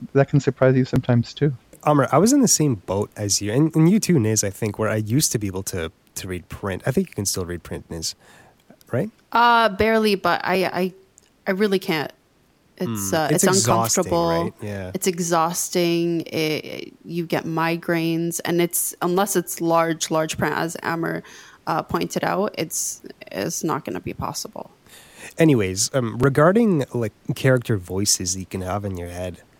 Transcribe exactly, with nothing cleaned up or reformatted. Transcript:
that can surprise you sometimes too. Amr, I was in the same boat as you, and, and you too, Niz, I think, where I used to be able to, to read print. I think you can still read print, Niz, right? Uh, barely, but I I, I really can't. It's mm, uh, it's, it's uncomfortable. Right? Yeah. It's exhausting. It, you get migraines, and it's unless it's large, large print, as Amr uh, pointed out, it's it's not going to be possible. Anyways, um, regarding like character voices you can have in your head,